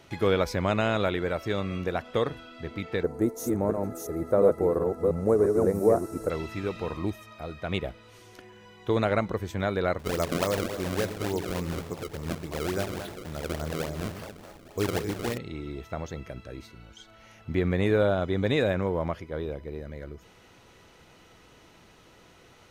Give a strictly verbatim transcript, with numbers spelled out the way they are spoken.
Pico de la semana, la liberación del actor, de Peter Fitzsimmons, editado por Mueve Lengua y traducido por Luz Altamira. Toda una gran profesional del arte de la palabra, que un día estuvo con nosotros en Mítica Vida, una gran amiga de mí. Hoy repite y estamos encantadísimos. Bienvenida, bienvenida de nuevo a Mágica Vida, querida amiga Luz.